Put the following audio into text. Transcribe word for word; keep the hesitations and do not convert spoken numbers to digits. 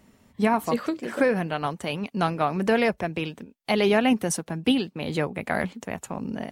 Jag har fått sjuhundra någonting någon gång. Men då la jag upp en bild. Eller jag la inte ens upp en bild med Yoga Girl. Du vet hon